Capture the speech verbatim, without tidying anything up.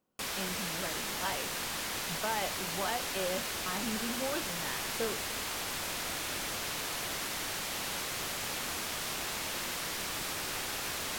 in Ready life. But what if I'm needing more than that? So